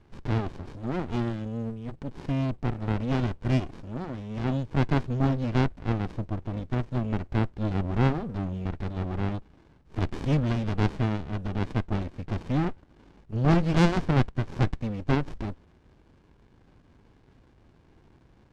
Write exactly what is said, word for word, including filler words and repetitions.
No? I jo potser parlaria de tres, no? Hi ha un fracàs molt lligat a les oportunitats del mercat laboral, d'un mercat laboral flexible i de baixa, de baixa qualificació, molt lligades a les activitats